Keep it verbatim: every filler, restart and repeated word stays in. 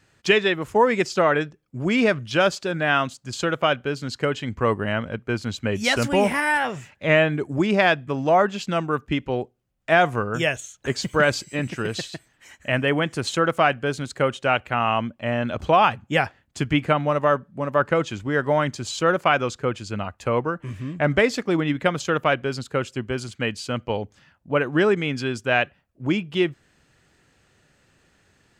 J J, before we get started, we have just announced the Certified Business Coaching Program at Business Made yes, Simple. Yes, we have. And we had the largest number of people ever yes. express interest, and they went to certified business coach dot com and applied. Yeah. To become one of our one of our coaches. We are going to certify those coaches in October. Mm-hmm. And basically, when you become a certified business coach through Business Made Simple, what it really means is that we give